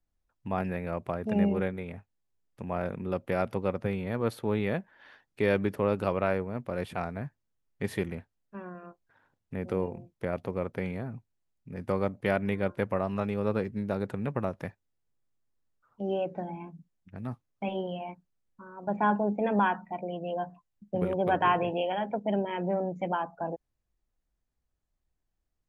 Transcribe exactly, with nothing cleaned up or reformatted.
मान जाएंगे पापा, इतने हम्म। बुरे नहीं है। तुम्हारे मतलब प्यार तो करते ही हैं, बस वही है कि अभी थोड़ा घबराए हुए हैं, परेशान है इसीलिए। हाँ। नहीं तो हम्म। प्यार तो करते ही हैं। नहीं तो अगर प्यार नहीं करते, पढ़ाना नहीं होता तो इतनी आगे थोड़ी ना पढ़ाते। ये तो है। है ना। सही है। हाँ, बस आप उनसे ना बात कर लीजिएगा, फिर मुझे बिल्कुल बता बिल्कुल। दीजिएगा ना, तो फिर मैं भी उनसे बात कर